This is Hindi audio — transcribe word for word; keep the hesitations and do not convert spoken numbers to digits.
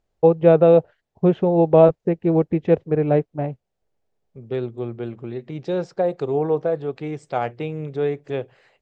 बहुत ज़्यादा खुश हूँ वो बात से कि वो टीचर्स मेरे लाइफ में आए। बिल्कुल बिल्कुल, ये टीचर्स का एक रोल होता है जो कि स्टार्टिंग जो एक